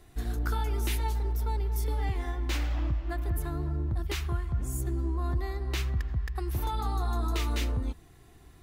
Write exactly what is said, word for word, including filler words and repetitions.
Call you seven twenty-two a m Not the tone of your voice in the morning. I'm falling.